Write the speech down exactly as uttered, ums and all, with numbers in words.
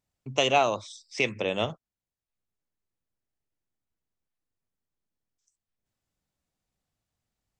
treinta grados siempre, ¿no?